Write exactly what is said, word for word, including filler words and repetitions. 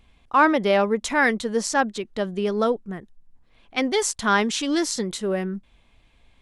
Armadale returned to the subject of the elopement, and this time she listened to him.